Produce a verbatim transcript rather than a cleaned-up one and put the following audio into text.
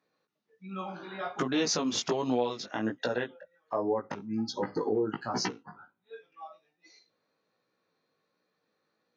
Today, some stone walls and a turret are what remains of the old castle.